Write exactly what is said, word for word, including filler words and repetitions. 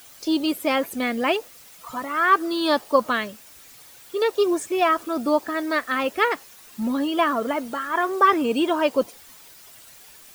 TV सेल्सम्यानलाई खराब नियतको पाएँ किनकि उसले आफ्नो दोकानमा आएका महिलाहरूलाई बारम्बार हेरिरहेको थियो।